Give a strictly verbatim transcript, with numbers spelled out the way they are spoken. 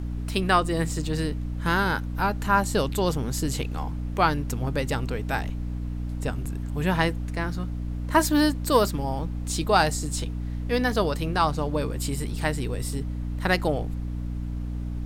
听到这件事就是哈啊，他是有做什么事情哦，不然怎么会被这样对待？这样子，我就还跟他说，他是不是做了什么奇怪的事情？因为那时候我听到的时候，我以为其实一开始以为是他在跟我